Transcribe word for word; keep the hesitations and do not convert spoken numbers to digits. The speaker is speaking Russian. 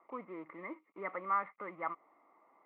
деятельность. Я понимаю, что я